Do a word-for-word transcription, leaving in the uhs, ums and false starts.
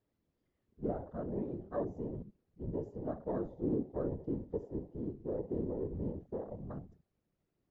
Yeah, Henry housing in the Singapore Zoo quarantine facility where they will remain for a month.